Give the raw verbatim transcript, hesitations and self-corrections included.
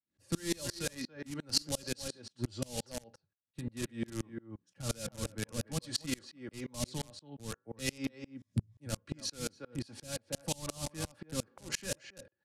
Three, I'll say even the slightest result can give you kind of that motivation. Like once you see a muscle or, or a you know piece of piece of fat falling off you, you're like, oh shit, shit.